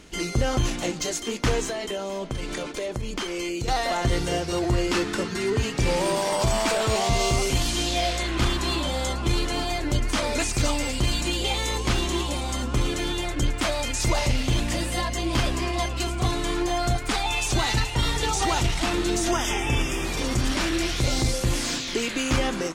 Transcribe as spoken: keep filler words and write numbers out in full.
No, and just because I don't pick up every day, yeah. Find another way to communicate. B B M, B B M, B B M, me text. Let's go. B B M, B B M, B B M, me text. Swag. Cause I've been hitting up your phone and no text. Swag. I found a way to communicate. B B M,